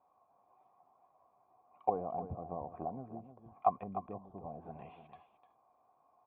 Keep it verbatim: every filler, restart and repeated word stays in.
Euer Einfall war auf lange Sicht am Ende doch so weise nicht.